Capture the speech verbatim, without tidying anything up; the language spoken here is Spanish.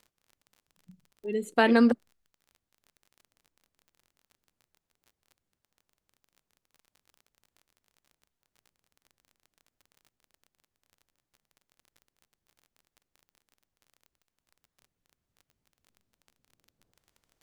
Eres fan number.